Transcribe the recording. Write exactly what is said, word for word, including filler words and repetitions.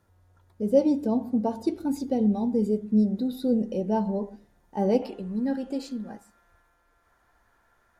Les habitants font partie principalement des ethnies Dusun et Baro, avec une minorité chinoise.